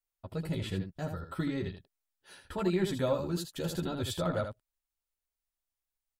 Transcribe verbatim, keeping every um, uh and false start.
application ever created. Twenty years ago, it was just another startup